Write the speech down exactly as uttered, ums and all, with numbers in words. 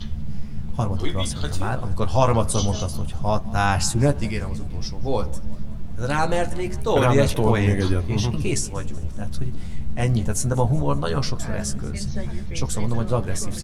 Harmadszor azt mondta már, amikor harmadszor mondta azt, hogy hatásszünet, ígérem az utolsó volt. Rá még tolni egy poént, és kész vagyunk. Tehát, hogy ennyi. Tehát szerintem a humor nagyon sokszor eszköz. Sokszor mondom, hogy az agresszív